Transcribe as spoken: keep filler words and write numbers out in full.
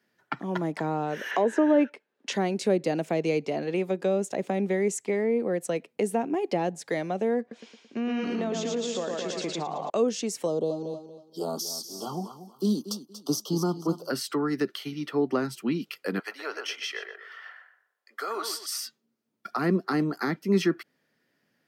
Oh my God. Also, like, trying to identify the identity of a ghost, I find very scary, where it's like, is that my dad's grandmother? Mm, no, she was short. She's too tall. Oh, she's floating. Yes, no, eat. This came up with a story that Katie told last week in a video that she shared. Ghosts. I'm I'm acting as your